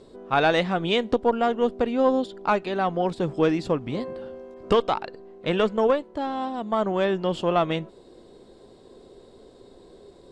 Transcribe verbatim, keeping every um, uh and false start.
Al alejamiento por largos periodos, aquel amor se fue disolviendo. Total, en los noventa Manuel no solamente